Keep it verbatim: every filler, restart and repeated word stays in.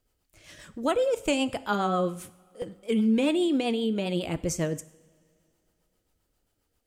What do you think of in many, many, many episodes